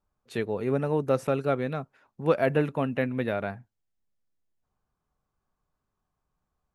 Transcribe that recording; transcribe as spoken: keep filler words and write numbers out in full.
बच्चे को, इवन अगर वो दस साल का भी है ना, वो एडल्ट कंटेंट में जा रहा है।